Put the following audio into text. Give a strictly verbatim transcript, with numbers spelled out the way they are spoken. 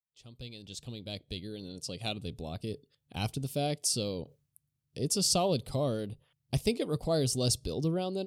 chumping and just coming back bigger, and then it's like, how do they block it after the fact? So it's a solid card. I think it requires less build around than